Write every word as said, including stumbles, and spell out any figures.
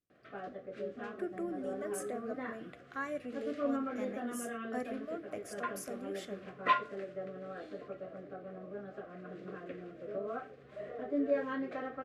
To do Linux development, I rely on N X, a remote desktop solution.